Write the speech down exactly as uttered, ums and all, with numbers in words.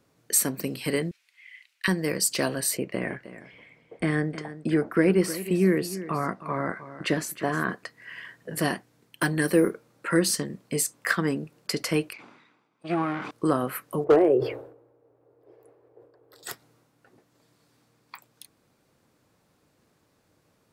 something hidden, and there's jealousy there. And your greatest fears are, are just that, that another person is coming to take your love away.